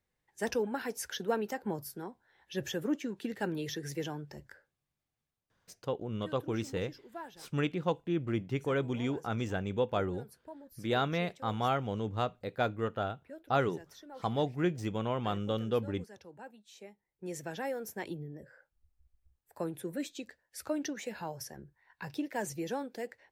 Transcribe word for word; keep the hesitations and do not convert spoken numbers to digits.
Zaczął machać skrzydłami tak mocno, że przewrócił kilka mniejszych zwierzątek. To উন্নত কৰিছে, স্মৃতি শক্তি বৃদ্ধি কৰে বুলিও আমি জানিব পাৰোঁ। ব্যায়ামে আমাৰ মনোভাৱ, একাগ্ৰতা আৰু সামগ্ৰিক জীৱনৰ মানদণ্ড বৃদ্ধি zaczął bawić się, nie zważając na innych. W końcu wyścig skończył się chaosem, a kilka zwierzątek